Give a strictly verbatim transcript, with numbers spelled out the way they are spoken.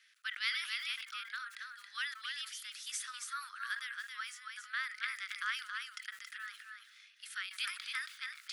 But whether he did or not, the world believes that he somehow or other poisoned the man and that I worked at the crime. If I didn't help him,